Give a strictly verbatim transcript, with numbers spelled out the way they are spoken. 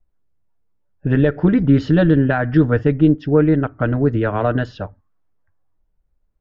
D lakul i d-yeslalen leɛǧubat-agi nettwali neqqen wid yeɣran ass-a.